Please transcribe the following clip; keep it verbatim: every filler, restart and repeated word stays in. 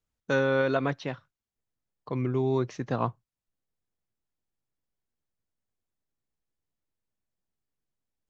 Euh, la matière, comme l'eau, et cetera.